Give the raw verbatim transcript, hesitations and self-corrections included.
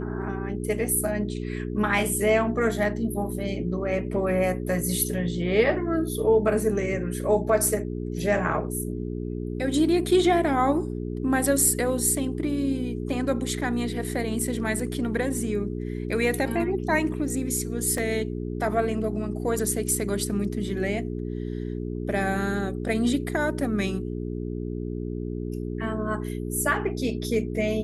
Ah, interessante. Mas é um projeto envolvendo é, poetas estrangeiros ou brasileiros? Ou pode ser geral, assim? Eu diria que geral, mas eu, eu sempre tendo a buscar minhas referências mais aqui no Brasil. Eu ia até Ah, perguntar, inclusive, se você estava lendo alguma coisa, eu sei que você gosta muito de ler, para para indicar também. ah, sabe que, que tem